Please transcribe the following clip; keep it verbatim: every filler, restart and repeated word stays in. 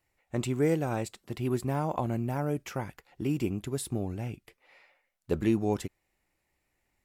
and he realized that he was now on a narrow track leading to a small lake. The blue water